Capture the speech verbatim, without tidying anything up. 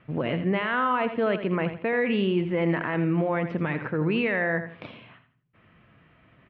with. Now I feel like in my thirties and I'm more into my career,